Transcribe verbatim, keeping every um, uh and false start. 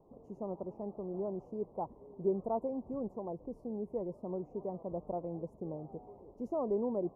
ci sono trecento milioni circa di entrate in più, insomma, il che significa che siamo riusciti anche ad attrarre investimenti. Ci sono dei numeri